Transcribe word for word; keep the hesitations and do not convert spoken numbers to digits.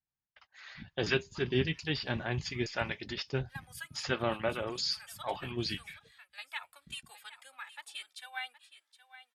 Er setzte lediglich ein einziges seiner Gedichte, "Severn Meadows", auch in Musik.